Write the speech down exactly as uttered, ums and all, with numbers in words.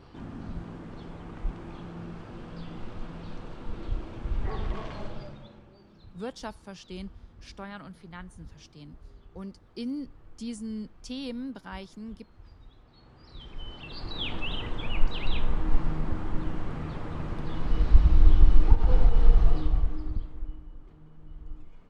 Wirtschaft verstehen, Steuern und Finanzen verstehen. Und in diesen Themenbereichen gibt